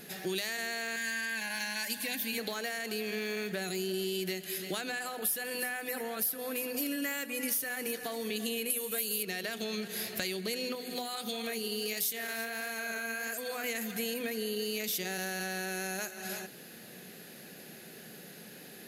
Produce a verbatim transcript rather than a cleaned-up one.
أولئك في ضلال بعيد وما أرسلنا من رسول إلا بلسان قومه ليبين لهم فيضل الله من يشاء ويهدي من يشاء